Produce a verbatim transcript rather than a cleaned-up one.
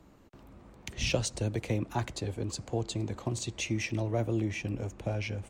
Shuster became active in supporting the constitutional revolution of Persia.